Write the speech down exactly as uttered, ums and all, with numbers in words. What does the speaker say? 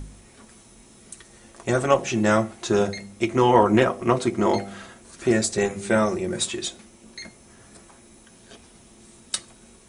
You have an option now to ignore or not ignore P S T N failure messages.